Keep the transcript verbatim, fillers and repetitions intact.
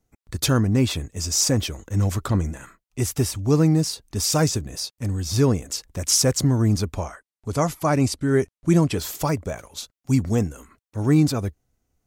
Determination is essential in overcoming them. It's this willingness, decisiveness, and resilience that sets Marines apart. With our fighting spirit, we don't just fight battles, we win them. Marines are the